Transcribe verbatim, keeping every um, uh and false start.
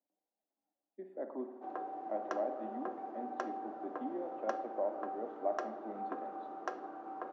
If I could, I'd write the youth encyclopedia just about the worst luck and coincidence.